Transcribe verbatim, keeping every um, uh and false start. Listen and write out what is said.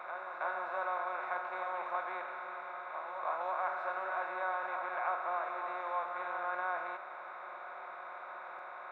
أنزله الحكيم الخبير، وهو أحسن الأديان في العقائد وفي المناهج.